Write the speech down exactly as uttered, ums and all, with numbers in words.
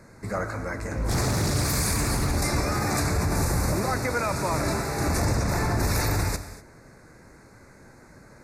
You gotta come back in. I'm not giving up on him.